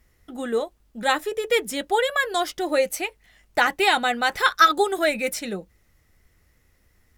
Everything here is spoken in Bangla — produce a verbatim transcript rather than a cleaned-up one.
গুলো গ্রাফিতিতে যে পরিমাণ নষ্ট হয়েছে তাতে আমার মাথা আগুন হয়ে গেছিল!